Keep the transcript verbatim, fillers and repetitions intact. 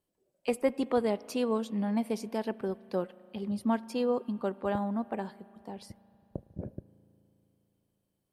Este tipo de archivos no necesita reproductor, el mismo archivo incorpora uno para ejecutarse.